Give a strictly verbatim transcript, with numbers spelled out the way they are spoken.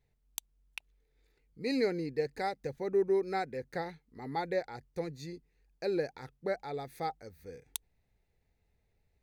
Miliɔni ɖeka teƒeɖoɖo na ɖeka mama ɖe atɔ̃ dzi ele akpe alafa eve.